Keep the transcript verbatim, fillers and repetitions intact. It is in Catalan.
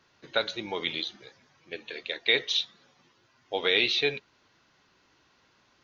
estats d'immobilisme, mentre que aquests obeeixen